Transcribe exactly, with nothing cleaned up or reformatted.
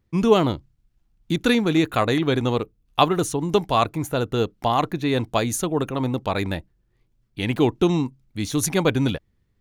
എന്തുവാണ്? ഇത്രയും വലിയ കടയിൽ വരുന്നവർ അവരുടെ സ്വന്തം പാർക്കിംഗ് സ്ഥലത്ത് പാർക്ക് ചെയ്യാൻ പൈസ കൊടുക്കണം എന്ന് പറയുന്നേ? എനിക്ക് ഒട്ടും വിശ്വസിക്കാൻ പറ്റുന്നില്ല.